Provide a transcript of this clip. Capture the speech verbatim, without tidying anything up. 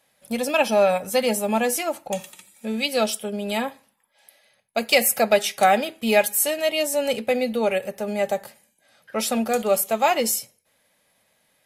Не размораживала, залезла в морозиловку и увидела, что у меня пакет с кабачками, перцы нарезаны и помидоры. Это у меня так в прошлом году оставались.